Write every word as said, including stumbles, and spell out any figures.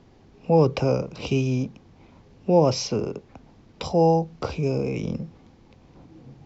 沃特希沃斯托克因。